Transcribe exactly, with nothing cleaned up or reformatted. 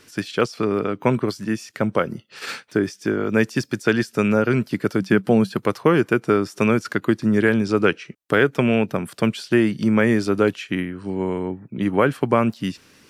Сейчас конкурс десять компаний. То есть найти специалиста на рынке, который тебе полностью подходит, это становится какой-то нереальной задачей. Поэтому там в том числе и моей задачей в, и в Альфа-банке,